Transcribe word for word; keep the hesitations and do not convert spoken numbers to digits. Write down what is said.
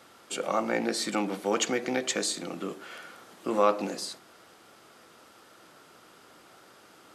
Աննային է սիրում, ոչ մեկին է չես սիրում, դու, դու վատն ես։